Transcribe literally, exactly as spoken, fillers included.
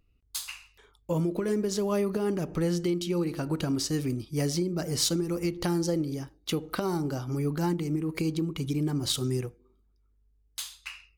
Omukulembeze wa Uganda President Yoweri Kaguta Museveni yazimba essomero e Tanzania kyokka nga mu Uganda emiruka egimu tegirina masomero.